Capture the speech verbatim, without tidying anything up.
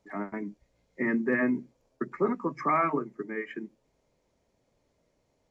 And then for clinical trial information,